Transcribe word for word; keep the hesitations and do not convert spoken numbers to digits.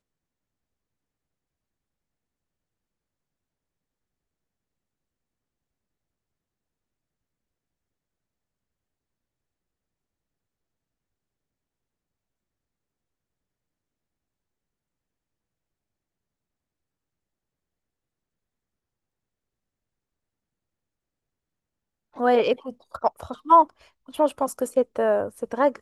Ouais, écoute, fran- franchement, franchement, je pense que cette, euh, cette règle